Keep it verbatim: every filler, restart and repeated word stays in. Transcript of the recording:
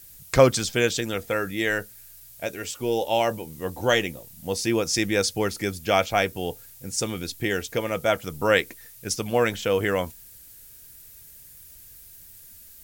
coaches finishing their third year at their school are, but we're grading them. We'll see what C B S Sports gives Josh Heupel and some of his peers. Coming up after the break, it's the morning show here on